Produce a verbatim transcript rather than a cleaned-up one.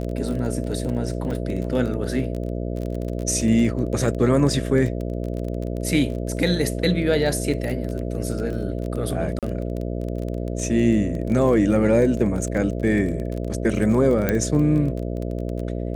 que es una situación más como espiritual, algo así. Sí, o sea, tu hermano sí fue. Sí, es que él, él vivió allá siete años, entonces él conoce un ah, montón. Claro. Sí, no, y la verdad el temazcal te, pues te renueva, es un...